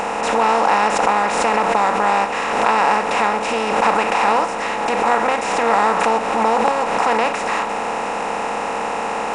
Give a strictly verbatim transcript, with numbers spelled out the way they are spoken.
as well as our Santa Barbara uh, County Public Health Departments through our mobile clinics.